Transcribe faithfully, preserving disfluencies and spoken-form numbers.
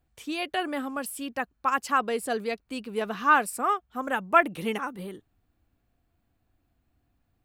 थिएटरमे हमर सीटक पाछाँ बैसल व्यक्तिक व्यवहारसँ हमरा बड़ घृणा भेल।